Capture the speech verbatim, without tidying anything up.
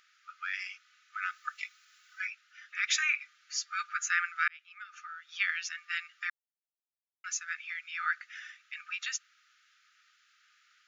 away when I'm working. Right. I actually spoke with Simon via email for years, and then I was at this event here in New York, and we just